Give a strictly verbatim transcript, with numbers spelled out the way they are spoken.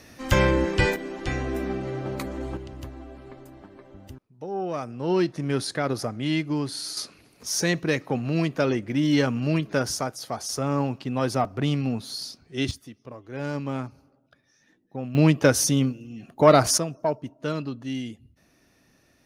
Boa noite, meus caros amigos. Sempre é com muita alegria, muita satisfação que nós abrimos este programa, com muito assim, coração palpitando de